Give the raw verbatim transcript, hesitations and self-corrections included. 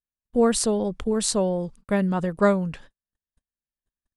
"Poor soul, poor soul," grandmother groaned.